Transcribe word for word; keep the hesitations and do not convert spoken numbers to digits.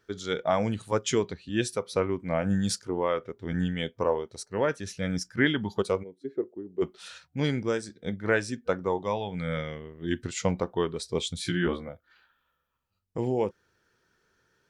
А у них в отчетах есть абсолютно, они не скрывают этого, не имеют права это скрывать. Если они скрыли бы хоть одну циферку, их бы, ну, им грозит, грозит тогда уголовное, и причем такое достаточно серьезное. Вот.